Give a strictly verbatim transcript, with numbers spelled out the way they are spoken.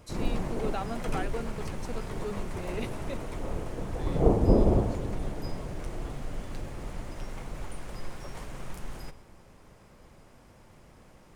지 그거 남한테 말 거는 거 자체가 도전인데.